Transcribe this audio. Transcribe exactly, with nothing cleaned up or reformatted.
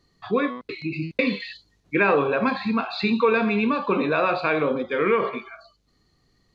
jueves dieciséis grados la máxima, cinco la mínima con heladas agrometeorológicas.